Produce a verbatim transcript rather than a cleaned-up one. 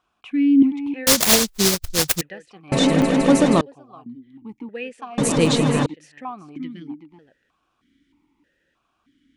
train which carried both to their destination was a local one, with the wayside station habit strongly developed.